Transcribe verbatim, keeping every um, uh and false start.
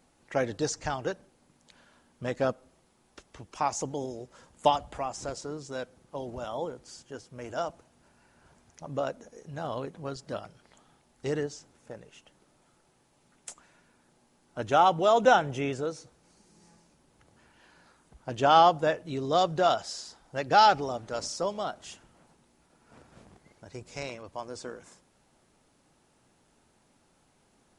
try to discount it, make up p- possible thought processes that, oh, well, it's just made up. But no, it was done. It is finished. A job well done, Jesus. A job that you loved us, that God loved us so much that he came upon this earth